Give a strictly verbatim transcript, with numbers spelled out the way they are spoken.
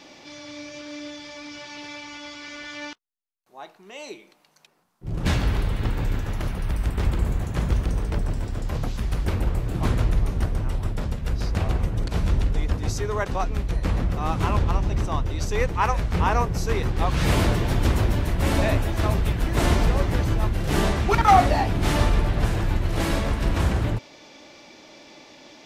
Like me. Do you, do you see the red button? Uh, I don't. I don't think it's on. Do you see it? I don't. I don't see it. Okay. Hey, so if you show yourself, where are they?